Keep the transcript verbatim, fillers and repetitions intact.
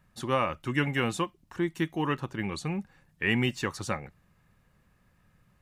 선수가 두 경기 연속 프리킥 골을 터뜨린 것은 에이엠에이치 역사상